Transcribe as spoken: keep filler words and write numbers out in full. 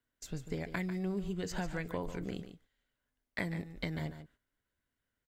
was there. I knew he was hovering over me, and and I